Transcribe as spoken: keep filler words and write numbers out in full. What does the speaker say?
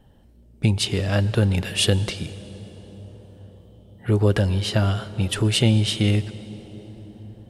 并且安顿你的身体。如果等一下你出现一些